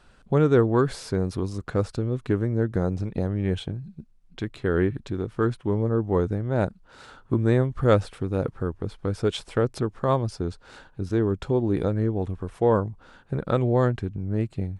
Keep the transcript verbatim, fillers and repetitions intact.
One of their worst sins was the custom of giving their guns and ammunition to carry to the first woman or boy they met, whom they impressed for that purpose by such threats or promises as they were totally unable to perform and unwarranted in making.